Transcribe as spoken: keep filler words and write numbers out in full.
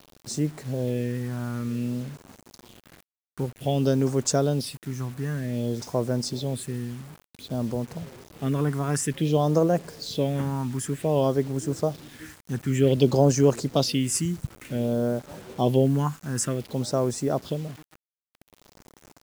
Et, euh, pour prendre un nouveau challenge, c'est toujours bien. Et je crois vingt-six ans, c'est, c'est un bon temps. Anderlecht va rester toujours Anderlecht, sans Boussoufa ou avec Boussoufa. Il y a toujours de grands joueurs qui passent ici, euh, avant moi. Et ça va être comme ça aussi après moi.